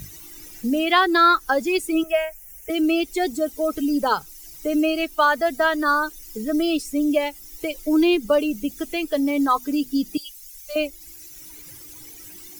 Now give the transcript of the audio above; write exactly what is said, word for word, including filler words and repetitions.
मेरा नांऽ अजय सिंह ऐ ते में झज्जर कोटली दा ते मेरे फादर दा नांऽ रमेश सिंह ऐ ते उ'नें बड़ी दिक्कतें कन्नै नौकरी कीती ते